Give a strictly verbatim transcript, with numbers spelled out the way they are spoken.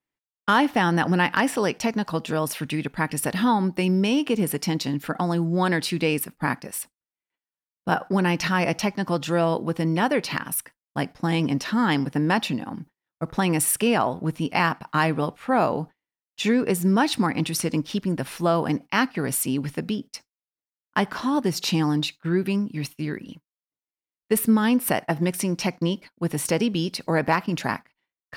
I found that when I isolate technical drills for Drew to practice at home, they may get his attention for only one or two days of practice. But when I tie a technical drill with another task, like playing in time with a metronome or playing a scale with the app iReal Pro, Drew is much more interested in keeping the flow and accuracy with the beat. I call this challenge grooving your theory. This mindset of mixing technique with a steady beat or a backing track